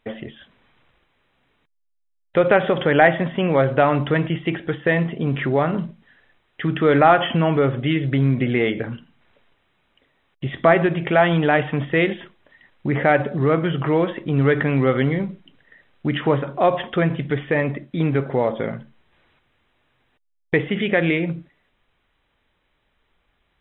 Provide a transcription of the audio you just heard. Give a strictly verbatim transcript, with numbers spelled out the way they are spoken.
Total software licensing was down twenty-six percent in Q one due to a large number of deals being delayed. Despite the decline in license sales, we had robust growth in recurring revenue, which was up twenty percent in the quarter. Specifically,